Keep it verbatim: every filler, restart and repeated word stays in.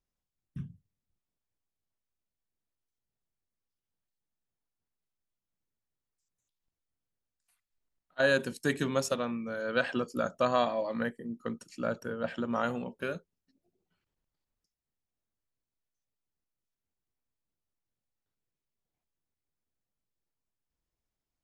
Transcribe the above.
أي تفتكر مثلا رحلة طلعتها أو أماكن كنت طلعت رحلة معاهم أو كده؟